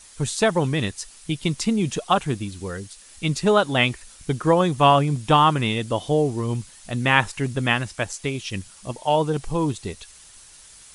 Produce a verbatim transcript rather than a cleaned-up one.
For several minutes he continued to utter these words, until at length the growing volume dominated the whole room and mastered the manifestation of all that opposed it.